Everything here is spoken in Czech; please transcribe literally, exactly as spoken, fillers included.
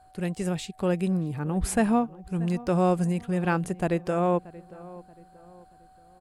studenti s vaší kolegyní Hanou Seho. Kromě toho vznikly v rámci tady toho